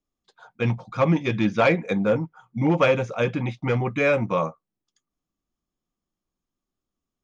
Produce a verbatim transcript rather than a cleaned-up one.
wenn Programme ihr Design ändern, nur weil das alte nicht mehr modern war.